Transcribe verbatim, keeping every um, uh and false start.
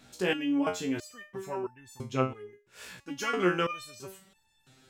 standing watching a street performer do some juggling. The juggler notices the